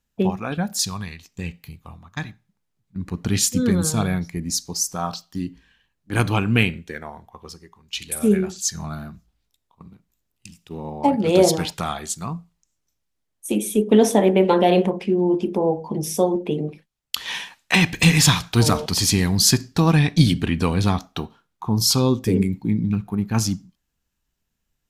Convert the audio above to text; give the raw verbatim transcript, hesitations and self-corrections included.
Sì. Poi la reazione è il tecnico, magari potresti pensare Mm, anche di spostarti gradualmente, no? In qualcosa che concilia la sì, relazione con il tuo, è la tua vero. expertise, no? Sì, sì, quello sarebbe magari un po' più tipo consulting. Eh, eh, esatto, esatto, o- sì, sì, è un settore ibrido, esatto. Consulting sì, in, in alcuni casi